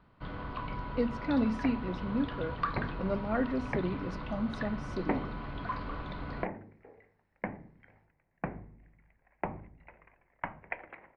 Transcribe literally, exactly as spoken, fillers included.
Its county seat is Newkirk, and the largest city is Quonset City.